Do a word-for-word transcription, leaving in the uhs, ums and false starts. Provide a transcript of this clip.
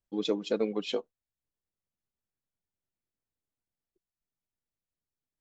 पूछो पूछो, तुम पूछो।